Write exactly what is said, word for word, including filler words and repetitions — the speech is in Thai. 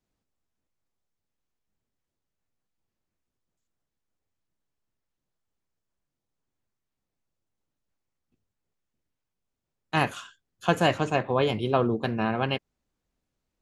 อ่ะเข้าใจเข้าใจเพราะว่าอย่างที่เรารู้กันนะว่าใน